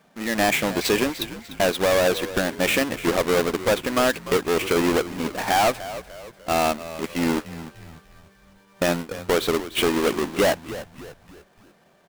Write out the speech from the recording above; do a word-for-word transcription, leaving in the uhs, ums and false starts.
your national decisions, as well as your current mission. If you hover over the question mark, it will show you what you need to have. Um, if you, and of course it'll show you what you'll get.